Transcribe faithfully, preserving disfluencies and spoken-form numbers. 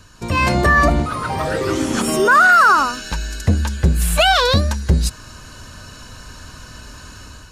Small.